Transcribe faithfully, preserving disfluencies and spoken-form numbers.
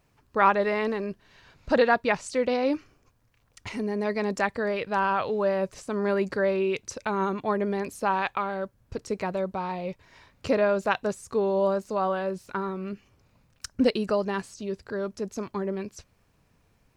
brought it in and put it up yesterday. And then they're going to decorate that with some really great um, ornaments that are put together by kiddos at the school, as well as um, the Eagle Nest Youth Group did some ornaments